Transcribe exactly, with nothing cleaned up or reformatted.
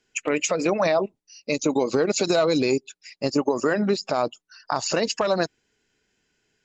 para a gente fazer um elo entre o governo federal eleito, entre o governo do estado, a frente parlamentar